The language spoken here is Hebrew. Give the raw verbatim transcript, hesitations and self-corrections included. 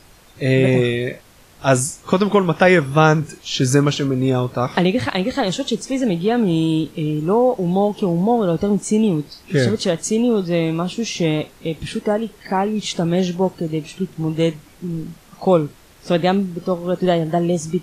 אז קודם כל, מתי הבנת שזה מה שמניע אותך? אני אגיד לך, אני אגיד לך, אני חושבת שאצלי זה מגיע מלא הומור כהומור, אלא יותר מציניות. אני חושבת שהציניות זה משהו שפשוט היה לי קל להשתמש בו כדי פשוט להתמודד עם הכל. זאת אומרת, גם בתור, אתה יודע, ילדה לסבית